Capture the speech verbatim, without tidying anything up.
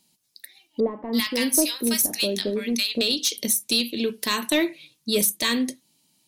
La canción fue escrita por David Paich, Steve Lukather y Stan